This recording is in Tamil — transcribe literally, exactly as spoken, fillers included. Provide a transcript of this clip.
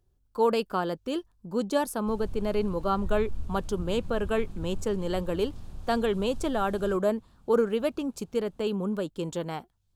கோடைக்காலத்தில், குஜ்ஜார் சமூகத்தினரின் முகாம்கள் மற்றும் மேய்ப்பர்கள் மேய்ச்சல் நிலங்களில் தங்கள் மேய்ச்சல் ஆடுகளுடன் ஒரு ரிவெட்டிங் சித்திரத்தை முன்வைக்கின்றன.